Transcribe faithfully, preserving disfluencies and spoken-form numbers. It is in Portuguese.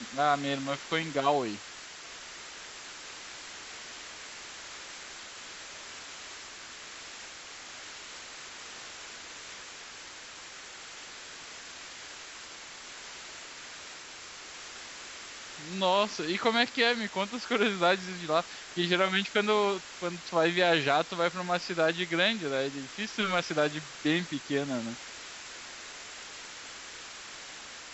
Ah, minha irmã ficou em Galway. Nossa, e como é que é? Me conta as curiosidades de lá. Porque geralmente quando, quando tu vai viajar, tu vai pra uma cidade grande, né? É difícil uma cidade bem pequena, né?